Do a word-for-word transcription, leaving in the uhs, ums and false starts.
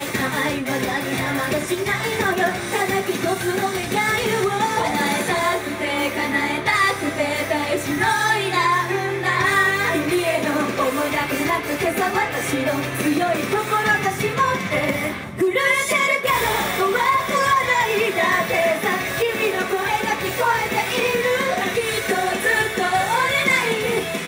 愛は何かまだしないのよ。ただ一つの願いを叶えたくて叶えたくて大事のいなんだ。君への思いだけじゃなく今朝私の強い志もって震えてるけど怖くはないだってさ。君の声が聞こえている。きっとずっと